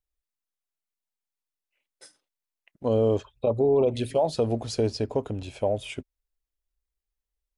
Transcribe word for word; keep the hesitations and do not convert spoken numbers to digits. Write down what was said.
Euh, ça vaut la différence? Ça vaut que c'est c'est quoi comme différence? Je sais